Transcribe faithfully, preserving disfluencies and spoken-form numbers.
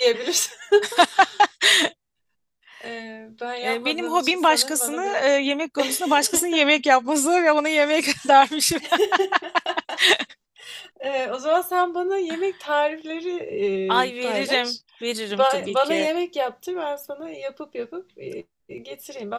diyebilirsin. Ee, ben E, Benim yapmadığım için hobim sanırım bana başkasını e, göre. yemek konusunda başkasının yemek yapması ve ona yemek dermişim. Ee, o zaman sen bana yemek tarifleri Ay, e, veririm, paylaş. veririm Ba- tabii bana ki. yemek yaptır, ben sana yapıp yapıp e, getireyim.